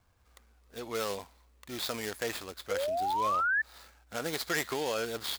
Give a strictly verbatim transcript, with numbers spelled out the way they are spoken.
it will do some of your facial expressions as well. And I think it's pretty cool. It's